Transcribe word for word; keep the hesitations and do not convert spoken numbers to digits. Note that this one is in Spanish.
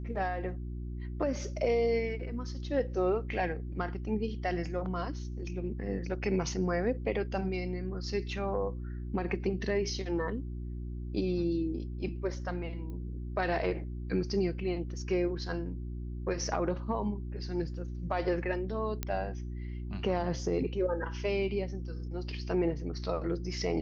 Claro. Pues eh, hemos hecho de todo, claro, marketing digital es lo más, es lo, es lo que más se mueve, pero también hemos hecho marketing tradicional y, y pues también para, eh, hemos tenido clientes que usan pues out of home, que son estas vallas grandotas, que Ujú. hacen, que van a ferias, entonces nosotros también hacemos todos los diseños